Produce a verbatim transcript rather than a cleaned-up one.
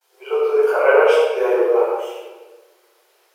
Piloto de carreras de aeroplanos.